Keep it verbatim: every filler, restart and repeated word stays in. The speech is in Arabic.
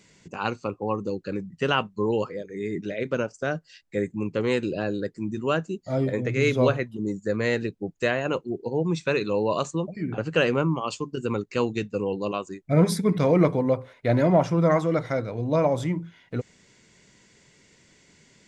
انت عارفه الحوار ده، وكانت بتلعب بروح، يعني إيه، اللعيبه نفسها كانت منتميه للاهلي. لكن دلوقتي يعني انت ايوه جايب واحد بالظبط. من الزمالك وبتاع، يعني هو مش فارق اللي هو اصلا. على ايوه فكره امام عاشور ده زملكاوي جدا والله العظيم. انا لسه كنت هقول لك والله، يعني امام عاشور ده انا عايز اقول لك حاجه والله العظيم.